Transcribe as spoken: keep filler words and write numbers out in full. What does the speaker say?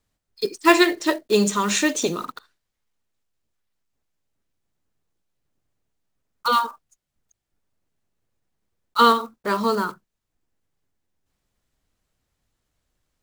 他是他隐藏尸体嘛？啊啊，然后呢？